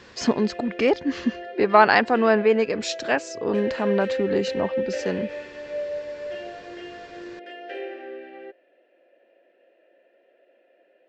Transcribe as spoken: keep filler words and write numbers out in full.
es uns gut geht. Wir waren einfach nur ein wenig im Stress und haben natürlich noch ein bisschen